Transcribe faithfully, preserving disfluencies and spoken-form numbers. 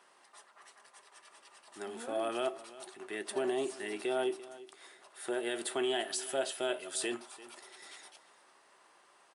Another fiver. It's going to be a twenty. There you go. thirty over twenty-eight. That's the first thirty I've seen.